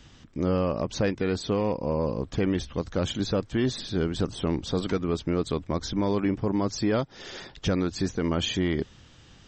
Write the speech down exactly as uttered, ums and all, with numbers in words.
აბ საინტერესო თემის თქვა გაშლისათვის, ვისაც რომ საზოგადოებას მივაწოდოთ მაქსიმალური ინფორმაცია ჯანმრთელობის სისტემაში